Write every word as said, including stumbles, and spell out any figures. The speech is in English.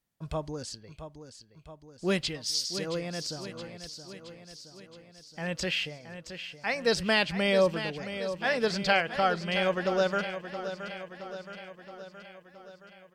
publicity, publicity, publicity, which is silly in its own, and it's a shame. And it's a shame. I think this match may over deliver. I think this entire card may over deliver.